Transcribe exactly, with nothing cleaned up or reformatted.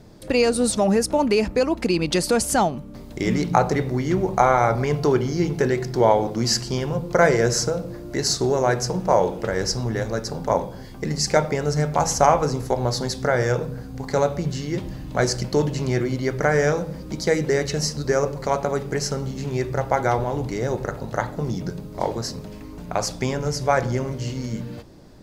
Presos vão responder pelo crime de extorsão. Ele atribuiu a mentoria intelectual do esquema para essa pessoa lá de São Paulo, para essa mulher lá de São Paulo. Ele disse que apenas repassava as informações para ela porque ela pedia, mas que todo o dinheiro iria para ela e que a ideia tinha sido dela porque ela estava precisando de dinheiro para pagar um aluguel, para comprar comida, algo assim. As penas variam de